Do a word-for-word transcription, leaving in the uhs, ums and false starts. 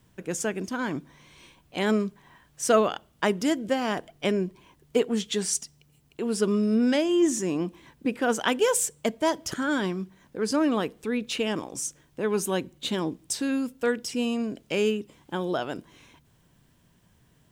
like a second time. And so I did that, and it was just, it was amazing because I guess at that time, there was only like three channels. There was like channel two, thirteen, eight, and eleven.